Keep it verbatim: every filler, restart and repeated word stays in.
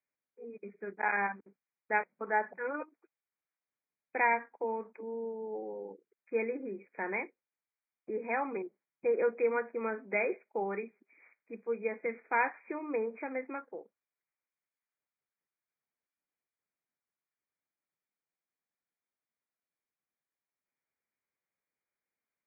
Isso, da, da cor da tampa para a cor do que ele risca, né? E realmente, eu tenho aqui umas dez cores que podia ser facilmente a mesma cor.